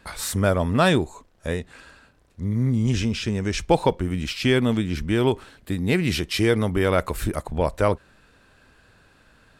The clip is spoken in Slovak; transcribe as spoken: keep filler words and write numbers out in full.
a smerom na juh, hej, nič inšie nevieš pochopiť. Vidíš čiernu, vidíš bielu, ty nevidíš, že čierno-biele, ako, ako bola telka.